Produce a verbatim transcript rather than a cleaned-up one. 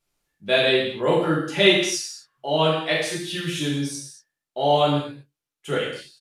that a broker takes on executions on trades.